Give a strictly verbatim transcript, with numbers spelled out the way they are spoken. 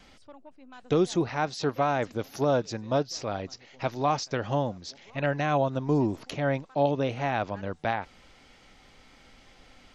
Those who have survived the floods and mudslides have lost their homes and are now on the move, carrying all they have on their back.